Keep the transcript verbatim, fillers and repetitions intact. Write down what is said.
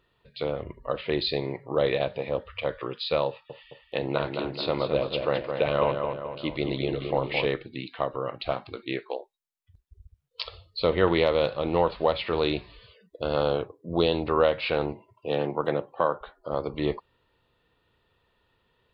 that um, are facing right at the hail protector itself and knocking some of that strength down, keeping the uniform shape of the cover on top of the vehicle. So here we have a, a northwesterly uh, wind direction, and we're going to park uh, the vehicle